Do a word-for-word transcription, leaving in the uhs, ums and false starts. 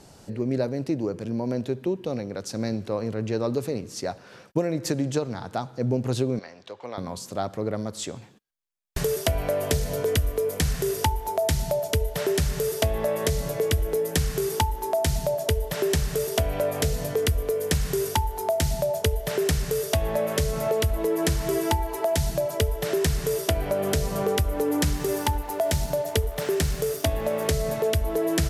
duemilaventidue. Per il momento è tutto, un ringraziamento in regia ad Aldo Fenizia, buon inizio di giornata e buon proseguimento con la nostra programmazione.